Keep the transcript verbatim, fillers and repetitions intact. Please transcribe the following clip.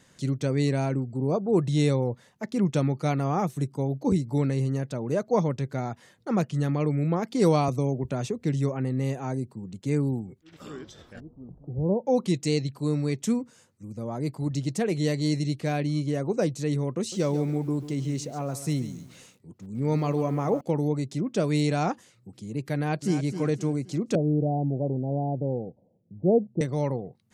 kiruta wira rungu rwa bodi ĩyo akiruta mukana wa Africa ukuhingwo na ihenya ta uria kwahoteka na makinya marumu ma kiwatho gutacukirio anene a gikundi kiu. Uhoro ukite thiku imwe tu thutha wa gikundi gitari gia githirikari gia guthaitira ihoto cia umundu K H R C utunywo marua ma gukorwo gikiruta wira ukirikana ati gikoretwo gikiruta wira mugaru na watho. George Kegoro